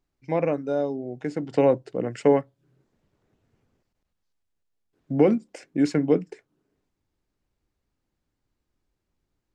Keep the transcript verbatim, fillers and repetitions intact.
اتمرن ده وكسب بطولات ولا مش هو؟ بولت، يوسين بولت.